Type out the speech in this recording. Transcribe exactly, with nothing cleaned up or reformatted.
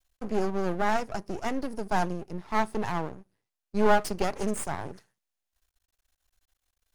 automobile will arrive at the end of the valley in half an hour. You are to get inside.